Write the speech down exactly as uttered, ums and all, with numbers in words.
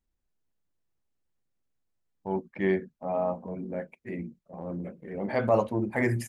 اوكي، اقول لك ايه اقول لك ايه أنا بحب على طول الحاجه دي